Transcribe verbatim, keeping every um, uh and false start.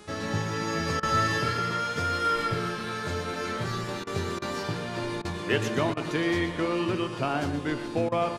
It's gonna take a little time before I